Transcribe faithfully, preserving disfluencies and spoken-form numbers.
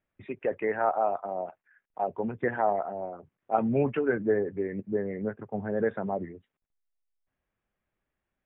que aqueja a, a, a, ¿cómo es que es? a, a, a muchos de, de, de, de nuestros congéneres samarios.